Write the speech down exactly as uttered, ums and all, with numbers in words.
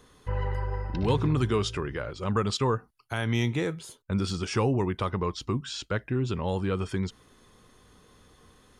Welcome to the Ghost Story Guys. I'm Brendan Storr. I'm Ian Gibbs. And this is a show where we talk about spooks, specters, and all the other things.